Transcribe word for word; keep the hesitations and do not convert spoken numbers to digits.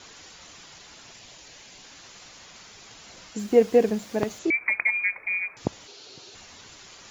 Сбер, первенство России.